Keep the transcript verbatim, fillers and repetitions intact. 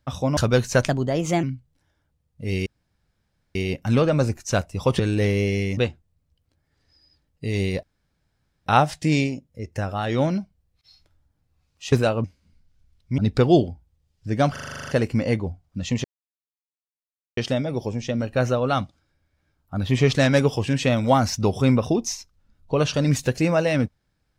האחרונות חבר קצת לבודהיזם. אני לא יודע מה זה קצת, יכול להיות של... אהבתי את הרעיון שזה הרבה. אני פירור, זה גם חלק מאגו. אנשים שיש להם אגו חושבים שהם מרכז העולם. אנשים שיש להם אגו חושבים שהם once דורכים בחוץ, כל השכנים מסתכלים עליהם,